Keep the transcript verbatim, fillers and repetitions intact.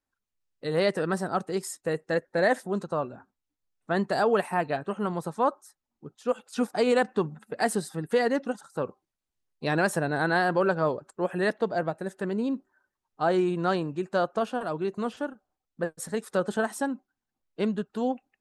اللي هي تبقى مثلا ار تي اكس تلاتة آلاف وانت طالع. فانت اول حاجه هتروح للمواصفات وتروح تشوف اي لابتوب في اسوس في الفئه دي تروح تختاره. يعني مثلا انا انا بقول لك اهو روح للابتوب اربعة آلاف وثمانين اي تسعة جيل تلتاشر او جيل اتناشر، بس خليك في تلتاشر احسن، ام دوت اتنين